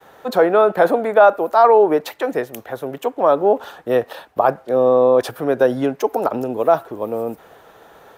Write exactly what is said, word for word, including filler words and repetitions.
저희는 배송비가 또 따로 왜 책정되어 있습니다. 배송비 조금 하고 예, 맛, 어, 제품에 대한 이윤 조금 남는 거라 그거는